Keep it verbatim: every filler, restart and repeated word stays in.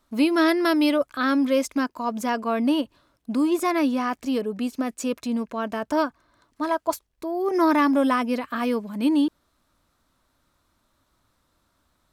विमानमा मेरो आर्मरेस्टमा कब्जा गर्ने दुईजना यात्रीहरू बिचमा चेप्टिनु पर्दा त मलाई कस्तो नराम्रो लागेर आयो भने नि।